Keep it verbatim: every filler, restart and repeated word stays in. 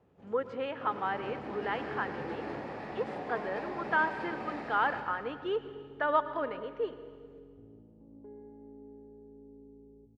مجھے ہمارے دھلائی خانے میں اس قدر متاثر کن کار آنے کی توقع نہیں تھی۔